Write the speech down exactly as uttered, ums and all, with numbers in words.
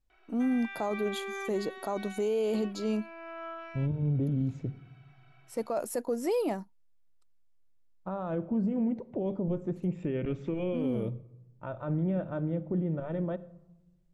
Hum, caldo de feijão, caldo verde. Hum, delícia. Você, co- você cozinha? Ah, eu cozinho muito pouco, eu vou ser sincero. Eu Hum, sou. A, a minha, a minha culinária é mais